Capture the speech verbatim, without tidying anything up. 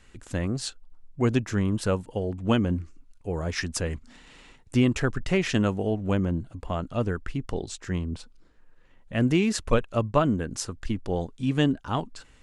things were the dreams of old women, or I should say, the interpretation of old women upon other people's dreams. And these put abundance of people even out